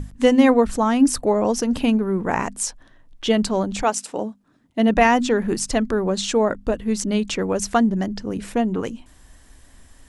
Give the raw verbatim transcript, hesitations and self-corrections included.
Then there were flying squirrels and kangaroo rats, gentle and trustful, and a badger whose temper was short but whose nature was fundamentally friendly.